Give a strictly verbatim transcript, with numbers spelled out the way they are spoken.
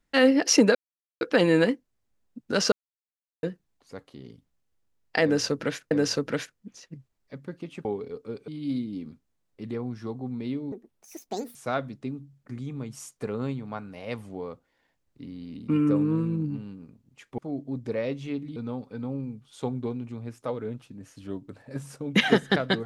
É, assim, depende, né? Da sua, Saquei. é da É, sua, pref- é da sua preferência. é porque, tipo, eu- eu- e ele é um jogo meio, Suspense. sabe? Tem um clima estranho, uma névoa. E então não, Hum, não- tipo, o Dredd, ele eu não, eu não sou um dono de um restaurante nesse jogo, né? Eu sou um pescador.